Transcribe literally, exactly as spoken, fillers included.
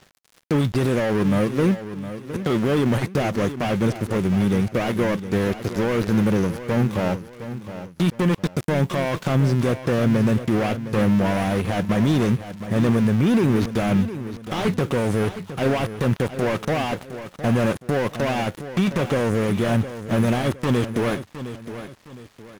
So we did it all remotely. So William waked up like five minutes before the meeting. So I go upstairs because Laura's in the middle of a phone call. She finishes the phone call, comes and gets them, and then she watched them while I had my meeting. And then when the meeting was done, I took over. I watched them till four o'clock, and then at four o'clock, she took over again, and then I finished work.